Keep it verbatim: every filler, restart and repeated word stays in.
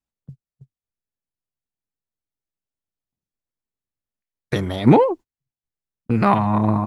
¿Tenemos? No.